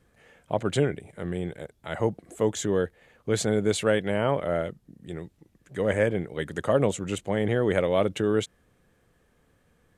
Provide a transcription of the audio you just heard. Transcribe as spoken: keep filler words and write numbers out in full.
opportunity. I mean, I hope folks who are listening to this right now, uh, you know, go ahead and, like, the Cardinals were just playing here. We had a lot of tourists.